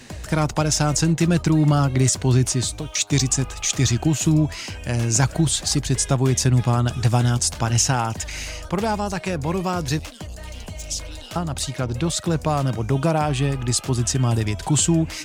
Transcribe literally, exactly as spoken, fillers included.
krát padesát centimetrů, má k dispozici sto čtyřicet čtyři kusů, za kus si představuje cenu pán dvanáct padesát. Prodává také borová dřev a například do sklepa nebo do garáže, k dispozici má devět kusů.